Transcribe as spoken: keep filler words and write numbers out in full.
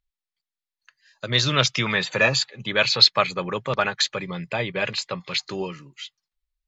A més d'un estiu més fresc, diverses parts d'Europa van experimentar hiverns tempestuosos.